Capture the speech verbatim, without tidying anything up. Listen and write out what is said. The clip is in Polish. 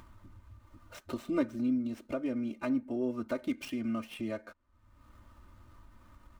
Stosunek z nim nie sprawia mi ani połowy takiej przyjemności jak